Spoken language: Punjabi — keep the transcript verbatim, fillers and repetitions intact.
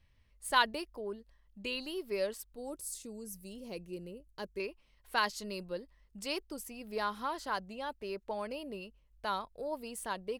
ਸਾਡੇ ਕੋਲ ਡੇਲੀ ਵੀਅਰ ਸਪੋਰਟਸ ਸ਼ੂਜ਼ ਵੀ ਹੈਗੇ ਨੇ ਅਤੇ ਫੈਸ਼ਨੇਬਲ ਜੇ ਤੁਸੀਂ ਵਿਆਹਾਂ ਸ਼ਾਦੀਆਂ 'ਤੇ ਪਾਉਣੇ ਨੇ ਤਾਂ ਉਹ ਵੀ ਸਾਡੇ